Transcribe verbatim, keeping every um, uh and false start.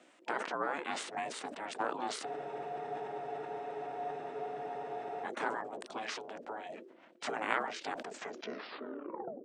Doctor Wright estimates that there's not less than covered with glacial debris to an average depth of fifty.